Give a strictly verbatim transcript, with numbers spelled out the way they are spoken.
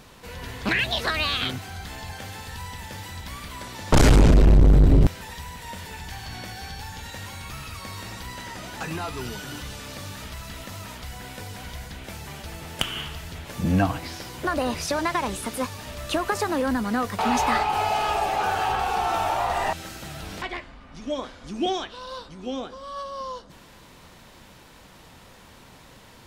何それ。Another one. Nice. ので不詳ながら一冊教科書のようなものを書きました。You won! You won! You won!